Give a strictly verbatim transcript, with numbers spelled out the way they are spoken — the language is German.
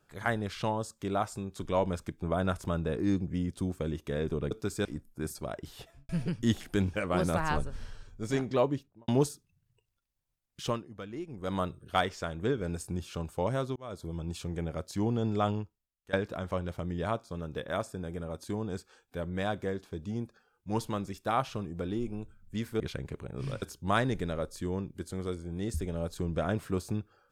keine Chance gelassen zu glauben, es gibt einen Weihnachtsmann, der irgendwie zufällig Geld oder das, ja, das war ich. Ich bin der Weihnachtsmann. Deswegen ja. glaube ich, man muss schon überlegen, wenn man reich sein will, wenn es nicht schon vorher so war, also wenn man nicht schon generationenlang Geld einfach in der Familie hat, sondern der Erste in der Generation ist, der mehr Geld verdient, muss man sich da schon überlegen, wie viel Geschenke bringen. Also jetzt meine Generation, beziehungsweise die nächste Generation beeinflussen,